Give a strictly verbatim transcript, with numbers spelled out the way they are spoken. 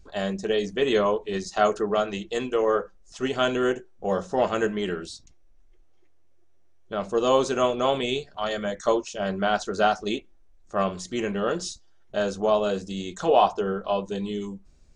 and today's video is how to run the indoor three hundred or four hundred meters. Now, for those who don't know me, I am a coach and masters athlete from Speed Endurance, as well as the co-author of the new